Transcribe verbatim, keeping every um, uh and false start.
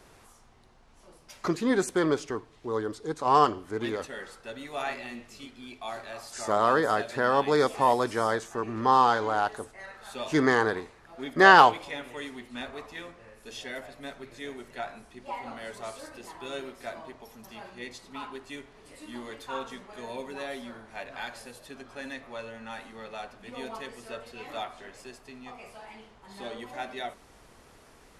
Continue to spin, Mister Williams. It's on video. Winters, W I N T E R S. Sorry, I terribly apologize for my lack of so, humanity. We've now, done what we can for you. We've met with you. The sheriff has met with you. We've gotten people from the mayor's office of disability. We've gotten people from D P H to meet with you. You were told you'd go over there. You had access to the clinic. Whether or not you were allowed to videotape was up to the doctor assisting you. So you've had the opportunity.